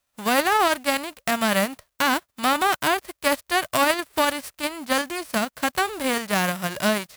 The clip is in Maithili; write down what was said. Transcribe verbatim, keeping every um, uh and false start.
वोइला ऑर्गेनिक एमारैंथ आ Mamaearth castor oil for skin जल्दी सँ खत्म भेल जा रहल अछि।